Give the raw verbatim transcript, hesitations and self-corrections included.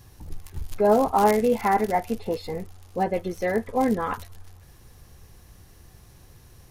Go already had a reputation, whether deserved or not.